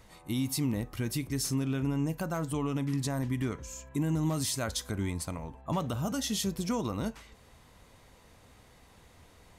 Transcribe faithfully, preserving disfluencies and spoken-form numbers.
Eğitimle, pratikle sınırlarının ne kadar zorlanabileceğini biliyoruz. İnanılmaz işler çıkarıyor insanoğlu. Ama daha da şaşırtıcı olanı